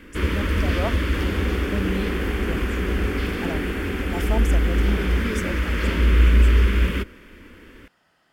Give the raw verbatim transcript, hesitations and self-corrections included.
C'était bien tout à l'heure. Premier, ouverture. Alors, la forme, ça peut être un début et ça peut être un